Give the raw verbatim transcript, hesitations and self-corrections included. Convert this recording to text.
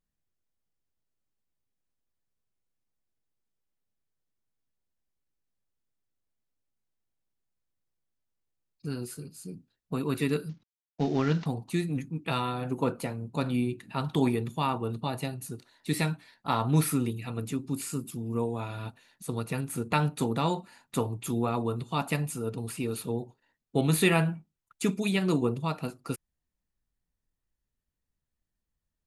是是是，我我觉得我我认同，就是你啊、如果讲关于好像多元化文化这样子，就像啊、穆斯林他们就不吃猪肉啊，什么这样子。当走到种族啊文化这样子的东西的时候，我们虽然就不一样的文化，它可